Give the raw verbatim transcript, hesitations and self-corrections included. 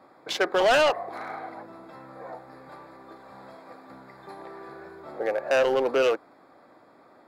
Shipper lamp. We're going to add a little bit of